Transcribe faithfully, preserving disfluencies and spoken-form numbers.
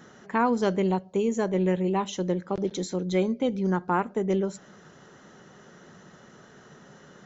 a causa dell'attesa del rilascio del codice sorgente di una parte dello